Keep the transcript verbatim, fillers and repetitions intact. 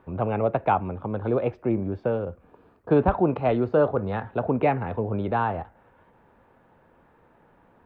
ผมทำงานนวัตกรรมมันมันเขาเรียกว่า extreme user คือถ้าคุณแคร์ user คนนี้แล้วคุณแก้ปัญหาคนคนนี้ได้อะ